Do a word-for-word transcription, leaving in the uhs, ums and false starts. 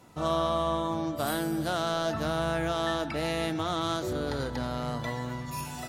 Om Pansa Kara Bema Sudha